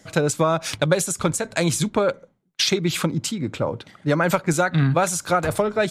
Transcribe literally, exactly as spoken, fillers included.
Das war, dabei ist das Konzept eigentlich super schäbig von E T geklaut. Die haben einfach gesagt, mhm. was ist gerade erfolgreich?